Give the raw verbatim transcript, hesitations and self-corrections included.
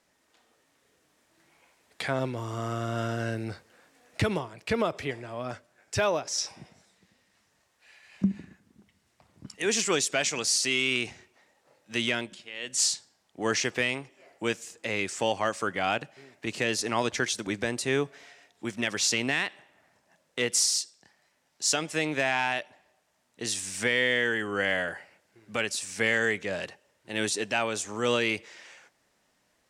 Come on. Come on. Come up here, Noah. Tell us. It was just really special to see the young kids worshiping with a full heart for God, because in all the churches that we've been to, we've never seen that. It's something that is very rare, but it's very good. And it was that was really